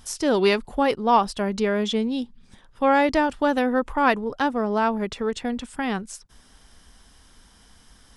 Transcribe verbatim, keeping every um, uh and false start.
Still, we have quite lost our dear Eugenie, for I doubt whether her pride will ever allow her to return to France.